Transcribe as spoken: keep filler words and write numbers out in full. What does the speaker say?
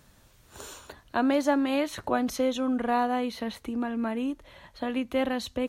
A més a més, quan s'és honrada i s'estima el marit, se li té respecte